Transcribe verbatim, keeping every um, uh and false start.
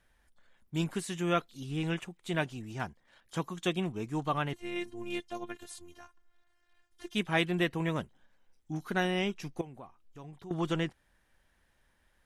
밍크스 조약 이행을 촉진하기 위한 적극적인 외교 방안에 대해 논의했다고 밝혔습니다. 특히 바이든 대통령은 우크라이나의 주권과 영토 보전에